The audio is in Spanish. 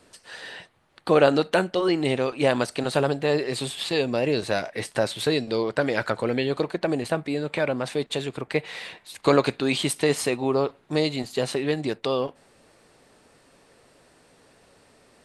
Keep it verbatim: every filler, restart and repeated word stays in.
cobrando tanto dinero y además que no solamente eso sucedió en Madrid, o sea, está sucediendo también acá en Colombia. Yo creo que también están pidiendo que abran más fechas. Yo creo que con lo que tú dijiste, seguro Medellín ya se vendió todo.